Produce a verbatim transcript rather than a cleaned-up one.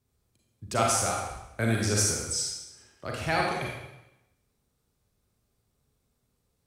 dust up an existence. Like how can...